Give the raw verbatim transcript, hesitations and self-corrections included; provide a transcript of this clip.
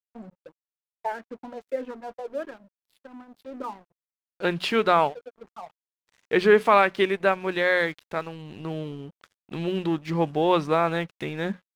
Tá? Que eu comecei a jogar, tá adorando. Chama Until Dawn. Until Dawn. Eu já ouvi falar aquele da mulher que tá num, num, num mundo de robôs lá, né? Que tem, né?